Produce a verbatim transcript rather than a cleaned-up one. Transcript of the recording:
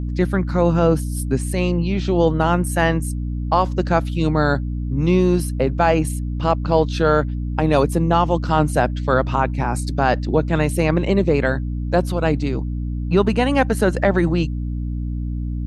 different co-hosts, the same usual nonsense, off-the-cuff humor, news, advice, pop culture. I know it's a novel concept for a podcast, but what can I say? I'm an innovator. That's what I do. You'll be getting episodes every week.